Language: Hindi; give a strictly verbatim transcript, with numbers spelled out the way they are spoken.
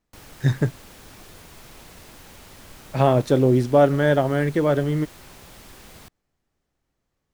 हाँ चलो, इस बार मैं रामायण के बारे में ही